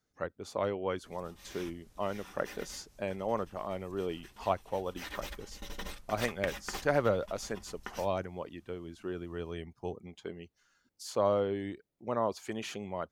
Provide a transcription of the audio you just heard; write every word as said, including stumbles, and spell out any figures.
practice. I always wanted to own a practice, and I wanted to own a really high quality practice. I think that's to have a, a sense of pride in what you do is really, really important to me. So when I was finishing my